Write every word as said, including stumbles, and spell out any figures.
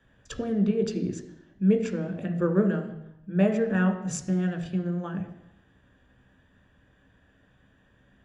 Twin deities, Mitra and Varuna, measured out the span of human life.